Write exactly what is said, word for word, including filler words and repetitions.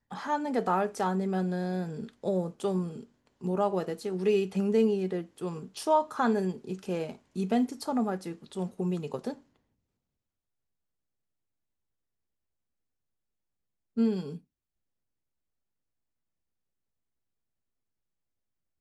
하는 게 나을지 아니면은 어 좀 뭐라고 해야 되지? 우리 댕댕이를 좀 추억하는 이렇게 이벤트처럼 할지 좀 고민이거든? 음.